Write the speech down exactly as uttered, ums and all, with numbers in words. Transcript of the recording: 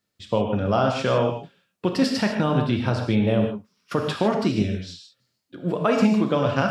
spoke in the last show. But this technology has been out for thirty years. I think we're going to have